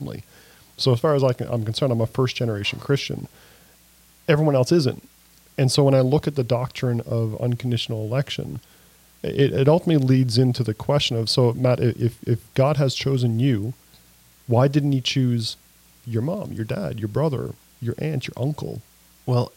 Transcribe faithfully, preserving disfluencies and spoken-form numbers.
So as far as I can, I'm concerned, I'm a first-generation Christian. Everyone else isn't. And so when I look at the doctrine of unconditional election, it, it ultimately leads into the question of, so Matt, if, if God has chosen you, why didn't he choose your mom, your dad, your brother, your aunt, your uncle? Well,